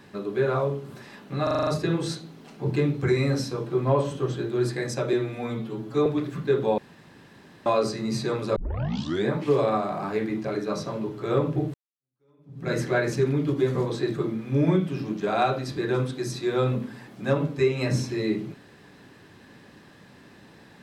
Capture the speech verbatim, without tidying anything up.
do Beraldo. Nós temos o que a imprensa, o que os nossos torcedores querem saber muito, o campo de futebol. Nós iniciamos a, a, a revitalização do campo, para esclarecer muito bem para vocês, foi muito judiado, esperamos que esse ano não tenha esse...